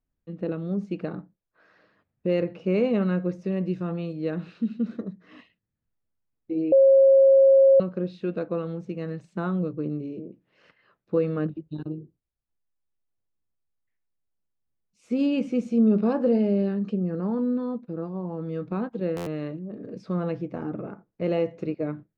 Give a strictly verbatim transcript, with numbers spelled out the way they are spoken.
La musica perché è una questione di famiglia. Sì, sono cresciuta con la musica nel sangue, quindi puoi immaginare. Sì, sì, sì, mio padre e anche mio nonno, però mio padre eh, suona la chitarra elettrica.